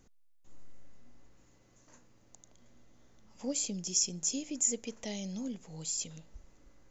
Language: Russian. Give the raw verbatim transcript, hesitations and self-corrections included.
восемьдесят девять запятая ноль восемь